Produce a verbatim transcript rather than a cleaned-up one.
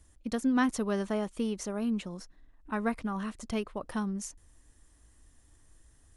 It doesn't matter whether they are thieves or angels. I reckon I'll have to take what comes.